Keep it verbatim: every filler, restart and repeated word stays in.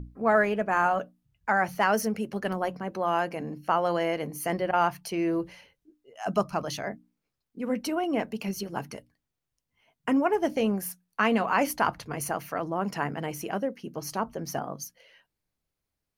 worried about, are a thousand people going to like my blog and follow it and send it off to a book publisher? You were doing it because you loved it. And one of the things I know I stopped myself for a long time, and I see other people stop themselves,